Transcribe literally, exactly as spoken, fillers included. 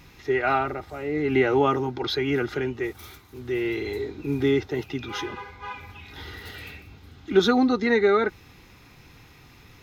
a Rafael y a Eduardo por seguir al frente de, de esta institución. Lo segundo tiene que ver